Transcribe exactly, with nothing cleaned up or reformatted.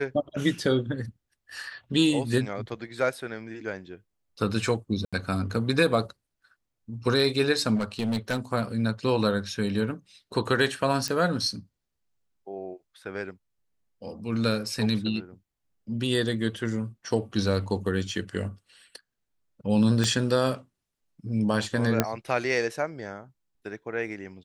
Bir tövbe. Bir Olsun de ya, tadı güzelse önemli değil bence. tadı çok güzel kanka. Bir de bak, buraya gelirsen bak, yemekten kaynaklı olarak söylüyorum. Kokoreç falan sever misin? Oo, severim. O, burada Çok seni bir severim. bir yere götürürüm. Çok güzel kokoreç yapıyor. Onun dışında başka Ama ne? ben Antalya'ya elesem mi ya? Direkt oraya geleyim o